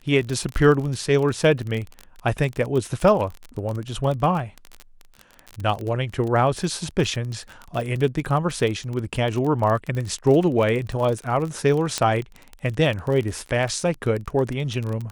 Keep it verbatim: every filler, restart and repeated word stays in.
He had disappeared when the sailor said to me, "I think that was the fella, the one that just went by." Not wanting to arouse his suspicions, I ended the conversation with a casual remark and then strolled away until I was out of the sailor's sight, and then hurried as fast as I could toward the engine room.